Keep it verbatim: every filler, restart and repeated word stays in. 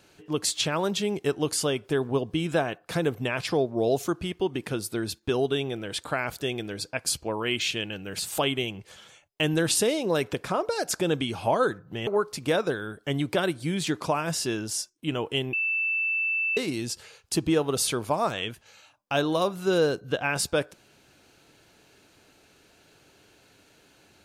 It looks challenging. It looks like there will be that kind of natural role for people because there's building and there's crafting and there's exploration and there's fighting. And they're saying like the combat's going to be hard, man. Work together and you've got to use your classes, you know, in ways to be able to survive. I love the the aspect